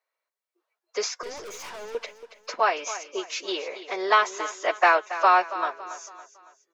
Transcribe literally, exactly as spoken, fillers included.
The school is held twice each year and lasts about five months.